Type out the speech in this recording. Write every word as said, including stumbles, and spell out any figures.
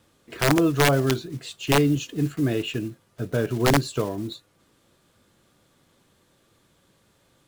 Camel drivers exchanged information about windstorms.